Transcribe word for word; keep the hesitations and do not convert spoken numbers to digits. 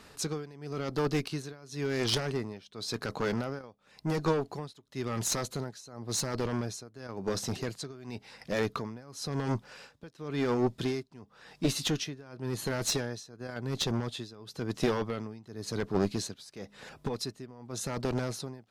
Crkveni Milorad Dodik izrazio je žaljenje što se, kako je naveo, njegov konstruktivan sastanak s ambasadorom S A D-a u Bosni i Hercegovini Erikom Nelsonom pretvorio u prijetnju, ističući da administracija S A D-a neće moći zaustaviti obranu interesa Republike Srpske. Podsjetimo, ambasador Nelson je